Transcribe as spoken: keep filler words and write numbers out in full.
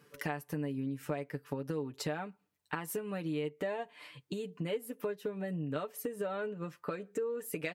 подкаста на Unify какво да уча. Аз съм Мариета и днес започваме нов сезон, в който сега